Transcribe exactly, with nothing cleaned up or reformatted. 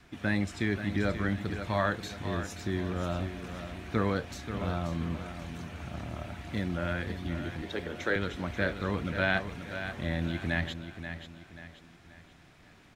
things too, if you do have room for the cart, is to uh, throw it um, uh, in the, if, you, if you're taking a trailer or something like that, throw it in the back, and you can actually, you can actually, you can actually